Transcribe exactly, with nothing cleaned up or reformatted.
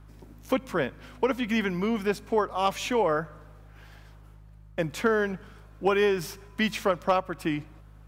footprint? What if you could even move this port offshore and turn what is beachfront property